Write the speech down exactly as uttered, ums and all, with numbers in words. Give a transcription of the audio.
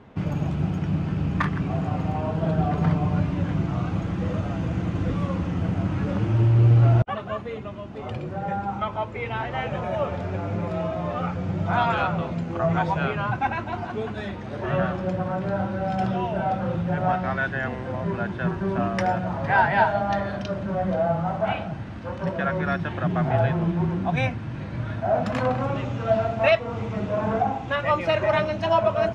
Kopi na ini dulu. Ah, lihat tuh prokesnya. Hebat kali ada yang mau belajar bisa. Ya, ya. Ini kira-kira aja berapa mili itu? Oke. Trip. Nah, konser kurang kenceng apa kenceng?